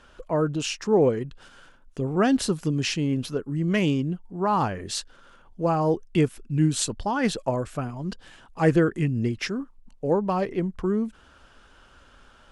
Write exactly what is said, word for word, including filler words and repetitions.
are destroyed, the rents of the machines that remain rise, while if new supplies are found, either in nature or by improved